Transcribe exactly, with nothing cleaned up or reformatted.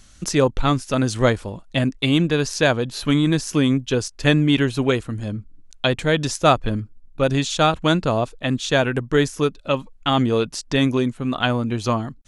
Seal pounced on his rifle and aimed at a savage swinging a sling just ten meters away from him. I tried to stop him, but his shot went off and shattered a bracelet of amulets dangling from the islander's arm.